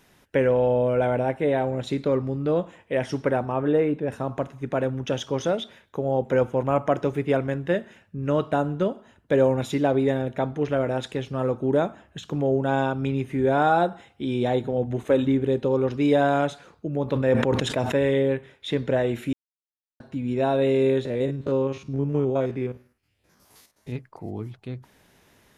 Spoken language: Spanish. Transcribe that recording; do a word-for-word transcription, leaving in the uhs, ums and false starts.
pero la verdad que aún así todo el mundo era súper amable y te dejaban participar en muchas cosas, como pero formar parte oficialmente, no tanto, pero aún así la vida en el campus la verdad es que es una locura, es como una mini ciudad y hay como buffet libre todos los días, un montón de deportes que hacer, siempre hay fiestas, actividades, eventos, muy muy guay, tío. Qué cool, qué